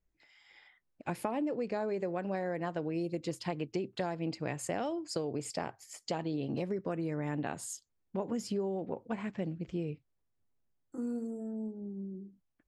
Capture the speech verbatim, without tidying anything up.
I find that we go either one way or another. We either just take a deep dive into ourselves or we start studying everybody around us. What was your, what, what happened with you? Mm,